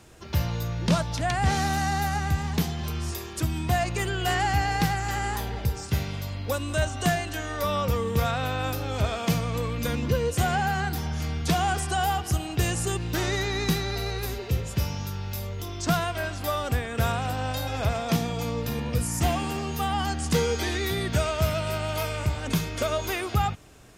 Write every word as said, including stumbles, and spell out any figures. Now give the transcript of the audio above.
What chance to make it last when there's danger all around, and reason just stops and disappears. Time is running out with so much to be done. Tell me what